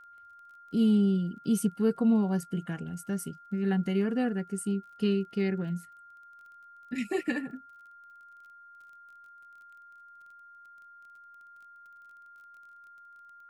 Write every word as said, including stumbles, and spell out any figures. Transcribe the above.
y, y sí pude como explicarla, esta sí. El anterior, de verdad que sí, qué, qué vergüenza.